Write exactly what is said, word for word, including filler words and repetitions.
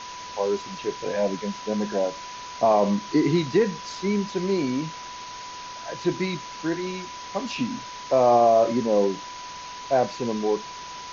partisanship they have against Democrats. Um, it, he did seem to me to be pretty punchy, uh, you know, absent a more